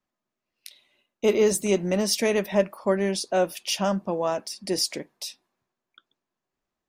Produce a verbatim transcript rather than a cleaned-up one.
It is the administrative headquarters of Champawat District.